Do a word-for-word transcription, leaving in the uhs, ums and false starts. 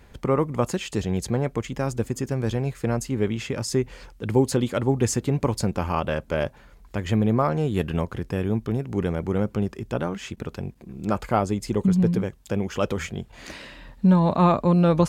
Pro rok dvacet čtyři nicméně počítá s deficitem veřejných financí ve výši asi dva celá dva procenta H D P. Takže minimálně jedno kritérium plnit budeme. Budeme plnit i ta další pro ten nadcházející rok, mm-hmm. respektive ten už letošní. No a on vlastně